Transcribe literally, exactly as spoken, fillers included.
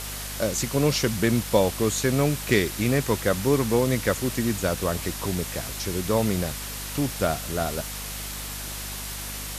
eh, si conosce ben poco, se non che in epoca borbonica fu utilizzato anche come carcere. Domina tutta la, la